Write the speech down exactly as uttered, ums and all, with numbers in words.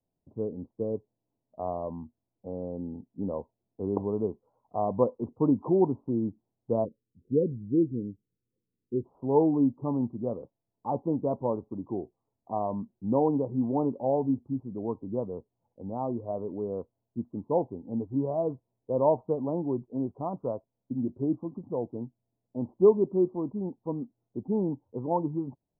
instead. Um, and, you know, it is what it is. Uh, but it's pretty cool to see that Jed's vision is slowly coming together. I think that part is pretty cool. Um, knowing that he wanted all these pieces to work together, and now you have it where he's consulting. And if he has that offset language in his contract, he can get paid for consulting and still get paid for a team from the team as long as he